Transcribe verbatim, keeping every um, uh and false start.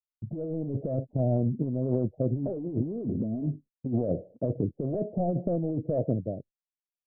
Billion at that time, in other words, had he... Oh, he was, man. He was. Okay, so what time frame are we talking about?